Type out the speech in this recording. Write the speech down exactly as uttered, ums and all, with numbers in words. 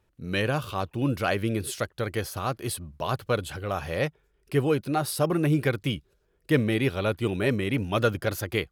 میرا خاتون driving instructor کے ساتھ اس بات پر جھگڑا ہے کہ وہ اتنا صبر نہیں کرتی کہ میری غلطیوں میں میری مدد کر سکے۔